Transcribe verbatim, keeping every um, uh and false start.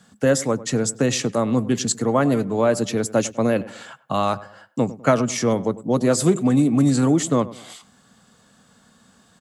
Тесла через те, що там ну більшість керування відбувається через тач-панель. А ну кажуть, що от, от я звик, мені мені зручно.